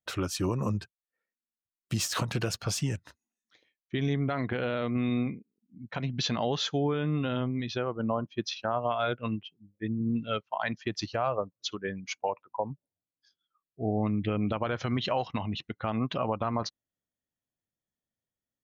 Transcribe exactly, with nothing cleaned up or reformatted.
Gratulation. Und wie konnte das passieren? Vielen lieben Dank. Ähm, kann ich ein bisschen ausholen. Ähm, ich selber bin neunundvierzig Jahre alt und bin äh, vor einundvierzig Jahren zu dem Sport gekommen. Und ähm, da war der für mich auch noch nicht bekannt, aber damals